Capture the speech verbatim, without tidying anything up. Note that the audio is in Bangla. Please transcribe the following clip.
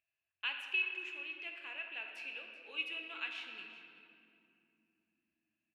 আজকে একটু শরীরটা খারাপ লাগছিল, ওই জন্য আসিনি।